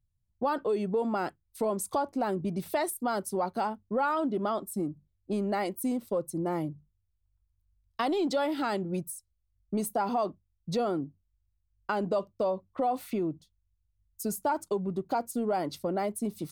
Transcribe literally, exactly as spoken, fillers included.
one Oyibo man from Scotland be the first man to waka round the mountain in nineteen forty-nine. And he joined hand with Mister Hogg John and Doctor Crawfield to start Obudu Cattle Ranch for nineteen fifty.